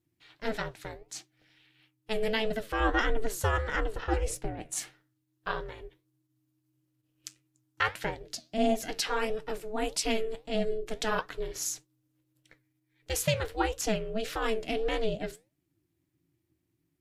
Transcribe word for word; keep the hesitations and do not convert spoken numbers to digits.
of Advent. In the name of the Father, and of the Son, and of the Holy Spirit. Amen. Advent is a time of waiting in the darkness. This theme of waiting we find in many of